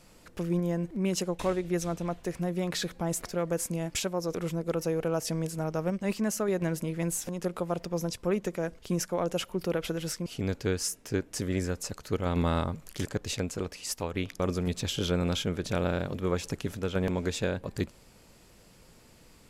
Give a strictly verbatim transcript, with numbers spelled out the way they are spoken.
powinien mieć jakąkolwiek wiedzę na temat tych największych państw, które obecnie przewodzą różnego rodzaju relacjom międzynarodowym. No i Chiny są jednym z nich, więc nie tylko warto poznać politykę chińską, ale też kulturę przede wszystkim. Chiny to jest cywilizacja, która ma kilka tysięcy lat historii. Bardzo mnie cieszy, że na naszym wydziale odbywa się takie wydarzenie. Mogę się o tej